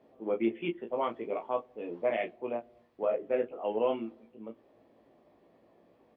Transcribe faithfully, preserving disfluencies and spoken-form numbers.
وبيفيد طبعا في جراحات زرع الكلى وازاله الاورام.